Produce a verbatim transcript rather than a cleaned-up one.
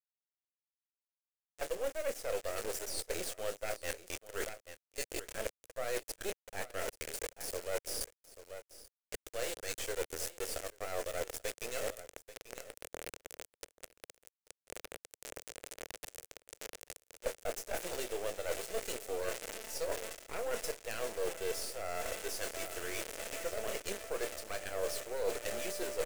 And the one that I settled on was the Space One M P three. It, it kind of provides good background music, so let's so let's play and make sure that this is the sound file that I was thinking of. I was thinking of. That's definitely the one that I was looking for. So I want to download this uh, this M P three because I want to import it to my Alice World and use it as a